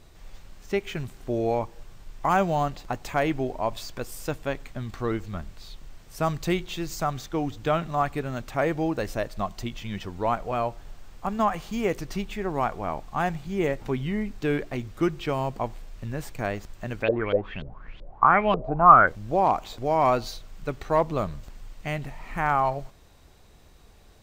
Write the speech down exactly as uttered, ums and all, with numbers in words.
Section four, I want a table of specific improvements. Some teachers, some schools don't like it in a table. They say it's not teaching you to write well. I'm not here to teach you to write well. I am here for you to do a good job of, in this case, an evaluation. I want to know what was the problem and how